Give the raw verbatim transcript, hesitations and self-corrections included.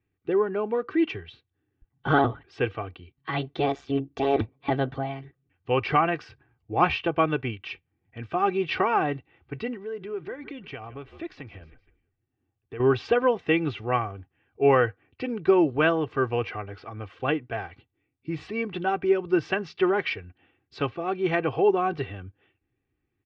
there were no more creatures. Oh, said Foggy. I guess you did have a plan. Voltronics washed up on the beach, and Foggy tried, but didn't really do a very good job of fixing him. There were several things wrong, or didn't go well for Voltronics on the flight back. He seemed to not be able to sense direction, so Foggy had to hold on to him